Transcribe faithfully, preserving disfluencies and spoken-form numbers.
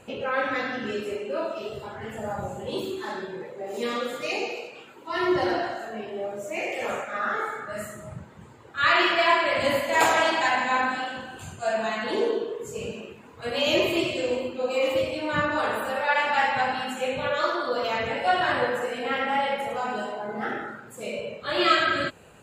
ત્રણ માંથી બે છે તો એક આપણે જવાબ ઓગણીસ આવી ગયો એટલે અહીંયા આવશે પંદર અને અહીંયા આવશે ત્રણ આ દસ આ રીતે આપણે દસતાવાળી બાદબાકી કરવાની છે અને એમસીક્યુ તો એમસીક્યુ માં પણ સરવાળા બાદબાકી જે પણ આવતું હોય આપણે કરવાનું છે એના આધારે જવાબ લખવાના છે અહીંયા